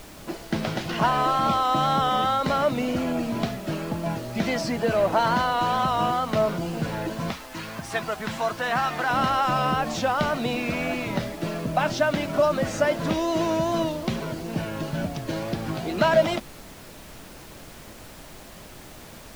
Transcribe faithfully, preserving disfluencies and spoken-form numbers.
Amami, ti desidero, amami, sempre più forte abbracciami, baciami come sai tu, il mare mi